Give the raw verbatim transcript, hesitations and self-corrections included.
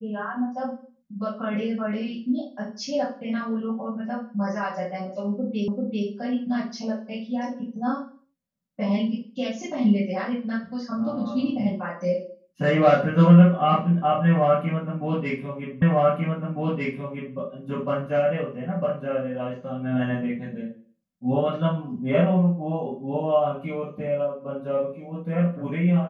यार मतलब बड़े बड़े इतने अच्छे लगते हैं ना वो लोग, और मतलब मजा आ जाता है, मतलब उनको देखकर इतना अच्छा लगता है कि यार कितना पहन कैसे पहन लेते हैं यार इतना कुछ, हम तो कुछ भी नहीं हाँ पहन पाते। सही बात है। तो मतलब आप आपने वहाँ की मतलब वो देखी होंगी वहाँ की मतलब वो देखी होंगी ब- जो बंजारे होते हैं ना, बंजारे राजस्थान में मैंने देखे थे। वो मतलब यार उन वो वो वहाँ की औरतें यार, बंजारों की वो तो यार पूरे ही